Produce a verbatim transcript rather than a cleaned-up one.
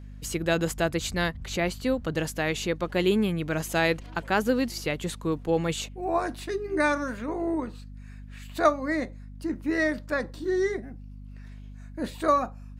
Всегда достаточно. К счастью, подрастающее поколение не бросает, оказывает всяческую помощь. Очень горжусь, что вы теперь такие, что